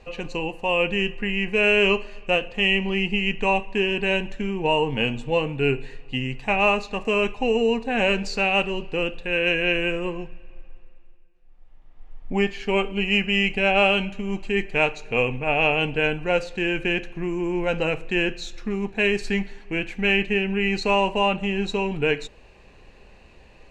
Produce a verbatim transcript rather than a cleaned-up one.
And so far did prevail, that tamely he docked it, and to all men's wonder, he cast off the colt and saddled the tail, which shortly began to kick at's command, and restive it grew, and left its true pacing, which made him resolve on his own legs.